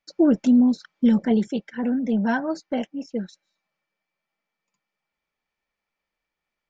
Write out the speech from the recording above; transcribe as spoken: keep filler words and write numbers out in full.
últimos lo calificaron de vagos perniciosos.